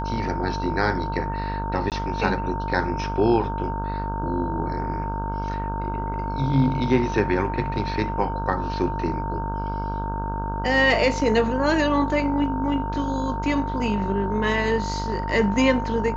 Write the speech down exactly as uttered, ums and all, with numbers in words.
ativa, mais dinâmica, talvez começar a praticar um desporto. O, um, e, e a Isabel, o que é que tem feito para ocupar o seu tempo? Uh, é assim, na verdade eu não tenho muito, muito tempo livre, mas dentro daquilo